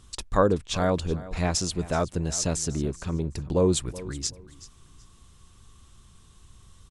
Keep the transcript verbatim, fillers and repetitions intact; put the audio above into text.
part of childhood passes without the necessity of coming to blows with reason.